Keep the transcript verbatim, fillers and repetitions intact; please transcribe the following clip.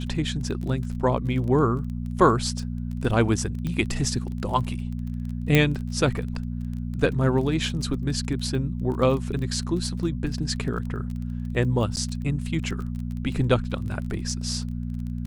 cogitations at length brought me were, first, that I was an egotistical donkey, and second, that my relations with Miss Gibson were of an exclusively business character, and must, in future, be conducted on that basis.